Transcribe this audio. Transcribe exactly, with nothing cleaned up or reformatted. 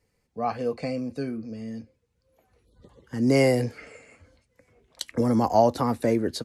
Raheel came through, man. And then one of my all-time favorites,